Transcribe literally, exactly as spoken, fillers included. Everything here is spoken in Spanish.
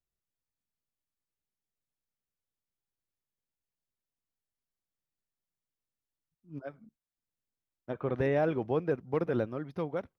Me me acordé de algo, Bonder, Borderlands, ¿no lo he visto jugar?